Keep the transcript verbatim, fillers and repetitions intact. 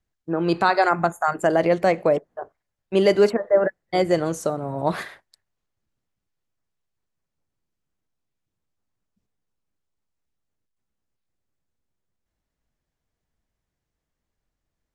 Non mi pagano abbastanza, la realtà è questa. milleduecento euro al mese non sono...